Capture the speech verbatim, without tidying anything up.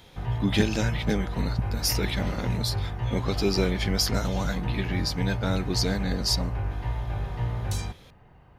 گوگل درک نمی کند دستکم هنوز نکات ظریفی مثل هماهنگی ریزبین قلب و ذهن انسان.